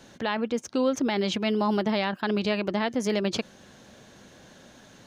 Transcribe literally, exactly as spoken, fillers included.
private schools management Mohammad हयात Khan media के बताया जिले में